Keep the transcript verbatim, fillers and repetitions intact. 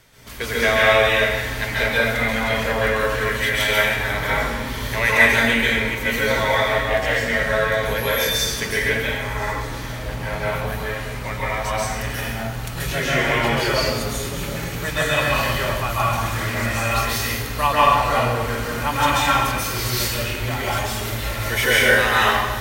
physicality, and definitely knowing for where we're through here tonight. The only time you can be physical on our tracing your heart on the blitz, it's a good thing. Definitely one of the last things. For sure.